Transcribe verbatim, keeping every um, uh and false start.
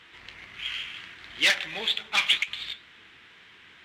Yet most Africans